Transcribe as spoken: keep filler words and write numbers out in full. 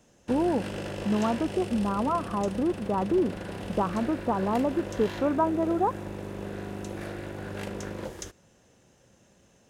ᱳ, ᱱᱚᱣᱟ ᱫᱚ ᱪᱮᱫ ᱱᱟᱣᱟ ᱦᱟᱭᱵᱨᱤᱰ ᱜᱟᱹᱰᱤ ᱡᱟᱦᱟᱸ ᱫᱚ ᱪᱟᱞᱟᱣ ᱞᱟᱹᱜᱤᱫ ᱯᱮᱴᱨᱳᱞ ᱵᱟᱝ ᱡᱟᱹᱨᱩᱲᱟ?